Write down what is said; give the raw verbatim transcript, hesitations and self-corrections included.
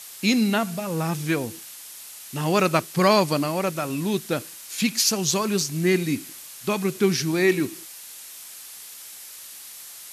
inabalável. Na hora da prova, na hora da luta, fixa os olhos nele, dobra o teu joelho,